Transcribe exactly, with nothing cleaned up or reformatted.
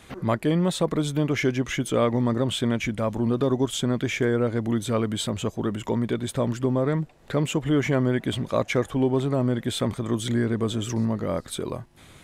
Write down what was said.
მაკეინმა საპრეზიდენტო შეჯიბრში წააგო, მაგრამ სენატში დაბრუნდა და როგორც სენატის შეერაღებული ძალების სამსახურების კომიტეტის თავმჯდომარემ, მთელ მსოფლიოში ამერიკის მყარ ჩართულობაზე და ამერიკის სამხედრო ძლიერებაზე ზრუნვა გააგრძელა.